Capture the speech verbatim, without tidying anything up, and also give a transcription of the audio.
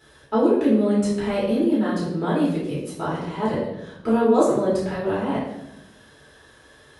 I would have been willing to pay any amount of money for gifts if I had had it, but I wasn't willing to pay what I had.